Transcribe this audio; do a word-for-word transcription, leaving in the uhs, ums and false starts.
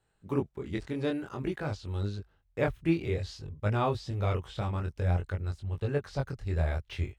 Group یِتھ کٔنۍ زَن امریکہَس منٛز ایف ڈی اے یَس بناو سِنگارُک سامانہٕ تیار کرنس مُتعلِق سخٕت ہدایت چھِ۔